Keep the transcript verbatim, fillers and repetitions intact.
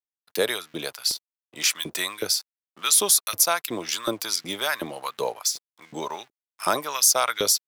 Loterijos bilietas. Išmintingas, visus atsakymus žinantis gyvenimo vadovas. Guru, angelas sargas,